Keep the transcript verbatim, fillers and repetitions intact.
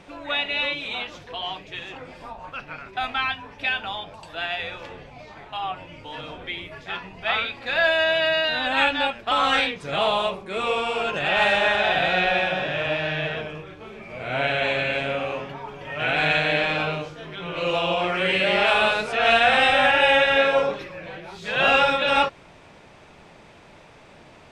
When he is courted, a man cannot fail on boiled beaten bacon and a pint of good ale. Ale, ale, glorious ale.